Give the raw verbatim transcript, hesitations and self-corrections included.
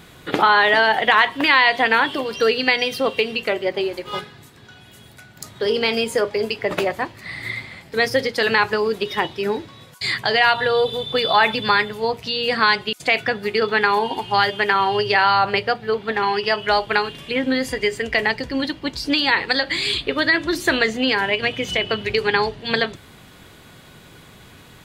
और रात में आया था ना तो तो ही मैंने इसे ओपन भी कर दिया था, ये देखो, तो ही मैंने इसे ओपन भी कर दिया था। तो मैं सोचा चलो मैं आप लोगों को दिखाती हूँ। अगर आप लोगों को कोई और डिमांड हो कि हाँ इस टाइप का वीडियो बनाओ, हॉल बनाओ या मेकअप लुक बनाओ या ब्लॉग बनाओ, तो प्लीज़ मुझे सजेशन करना, क्योंकि मुझे कुछ नहीं आ मतलब ये होता है कुछ समझ नहीं आ रहा है कि मैं किस टाइप का वीडियो बनाऊँ। मतलब